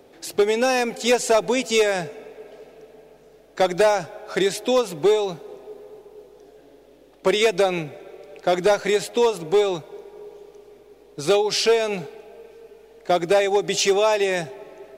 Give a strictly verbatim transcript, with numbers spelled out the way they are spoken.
Вспоминаем те события, когда Христос был предан, когда Христос был заушен, когда Его бичевали,